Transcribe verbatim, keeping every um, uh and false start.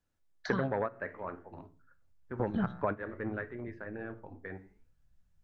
คือต้องบอกค่ะว่าแต่ก่อนผมคือผมก่อนจะมาเป็น writing designer ผมเป็น